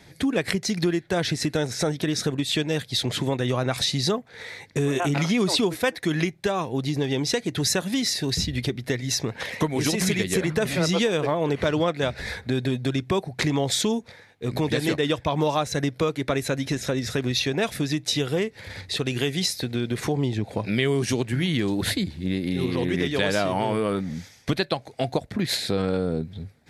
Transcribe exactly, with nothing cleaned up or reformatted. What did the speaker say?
Toute la critique de l'État chez ces syndicalistes révolutionnaires, qui sont souvent d'ailleurs anarchisants, euh, voilà, est liée aussi au fait que l'État, au dix-neuvième siècle, est au service aussi du capitalisme. Comme aujourd'hui, c'est, c'est, c'est l'État fusilleur. Hein, on n'est pas loin de, la, de, de, de l'époque où Clémenceau, euh, condamné d'ailleurs par Maurras à l'époque et par les syndicalistes révolutionnaires, faisait tirer sur les grévistes de, de Fourmi, je crois. Mais aujourd'hui aussi. Il, il, aujourd'hui d'ailleurs aussi. Là, en, euh, peut-être en, encore plus. Euh,